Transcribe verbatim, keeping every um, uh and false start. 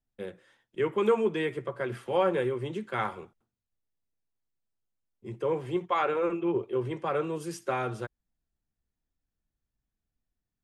É. Eu, quando eu mudei aqui para Califórnia, eu vim de carro. Então eu vim parando, eu vim parando nos estados.